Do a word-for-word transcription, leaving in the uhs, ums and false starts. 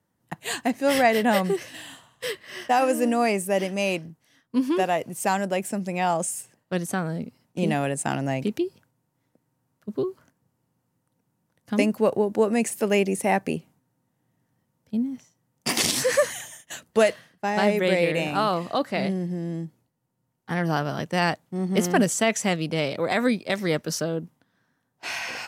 I feel right at home. That was the noise that it made. Mm-hmm. That I, it sounded like something else. What did it sound like? You know what it sounded like. Pee-pee? Poo-poo? Come? Think what, what what makes the ladies happy? Penis? But vibrating. Vibrator. Oh, okay. Mm-hmm. I never thought about it like that. Mm-hmm. It's been a sex-heavy day, or every every episode.